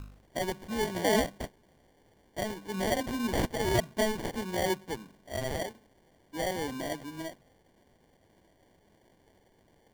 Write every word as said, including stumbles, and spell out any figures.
of appearing that, and imagine that they were bursting open. Uh, you ever imagine that?